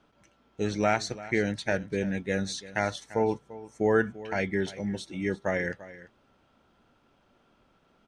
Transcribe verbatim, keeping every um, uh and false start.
His last appearance had been against Castleford Tigers almost a year prior.